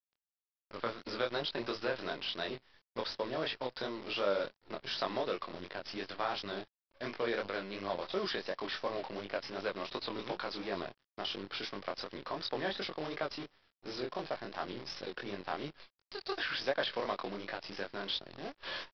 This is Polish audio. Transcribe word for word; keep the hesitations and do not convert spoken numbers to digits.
z wewnętrznej do zewnętrznej, bo wspomniałeś o tym, że no, już sam model komunikacji jest ważny, employer brandingowo, co już jest jakąś formą komunikacji na zewnątrz, to co my pokazujemy naszym przyszłym pracownikom. Wspomniałeś też o komunikacji z kontrahentami, z klientami, to, to też już jest jakaś forma komunikacji zewnętrznej, nie?